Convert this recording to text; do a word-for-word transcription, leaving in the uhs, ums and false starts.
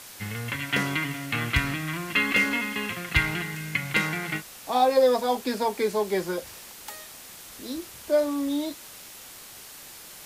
あ、ありがとうございます。 OK です OK です OK です。一旦右